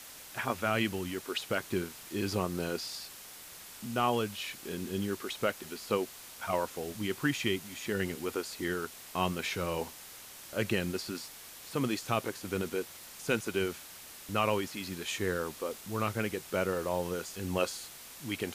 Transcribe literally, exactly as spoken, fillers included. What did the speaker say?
how valuable your perspective is on this. Knowledge and, and your perspective is so powerful. We appreciate you sharing it with us here on the show. Again, this is some of these topics have been a bit sensitive, not always easy to share, but we're not going to get better at all of this unless we can